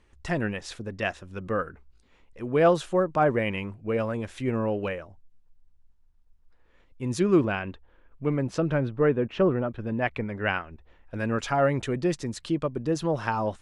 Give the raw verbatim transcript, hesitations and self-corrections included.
tenderness for the death of the bird. It wails for it by raining, wailing a funeral wail. In Zululand, women sometimes bury their children up to the neck in the ground, and then retiring to a distance keep up a dismal howl